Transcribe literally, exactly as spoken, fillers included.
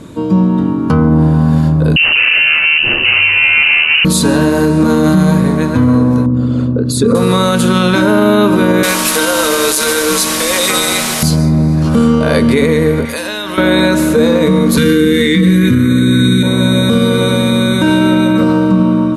Inside my head, too much love, it causes pain. I gave everything to you.